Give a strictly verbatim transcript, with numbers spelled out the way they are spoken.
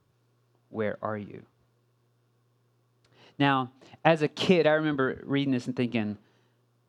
Where are you? Now, as a kid, I remember reading this and thinking,